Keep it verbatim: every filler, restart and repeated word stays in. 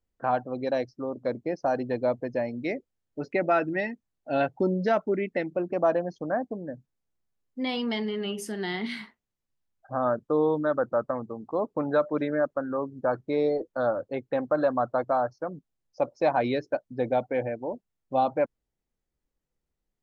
घाट वगैरह एक्सप्लोर करके सारी जगह पे जाएंगे। उसके बाद में अ, कुंजापुरी टेम्पल के बारे में सुना है तुमने? नहीं, मैंने नहीं सुना है। हाँ तो मैं बताता हूँ तुमको। कुंजापुरी में अपन लोग जाके अ, एक टेम्पल है माता का आश्रम, सबसे हाईएस्ट जगह पे है वो। वहाँ पे